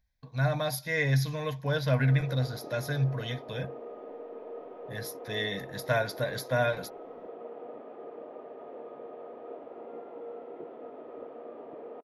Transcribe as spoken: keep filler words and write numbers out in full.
Nada más que esos no los puedes abrir mientras estás en proyecto, ¿eh? Este, está, está, está,